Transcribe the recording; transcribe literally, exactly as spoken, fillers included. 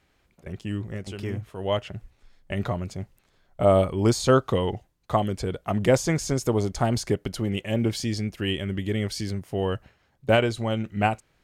Thank you, answer Thank me you. for watching and commenting. Uh, Liz Circo commented, I'm guessing since there was a time skip between the end of season three and the beginning of season four, that is when Matt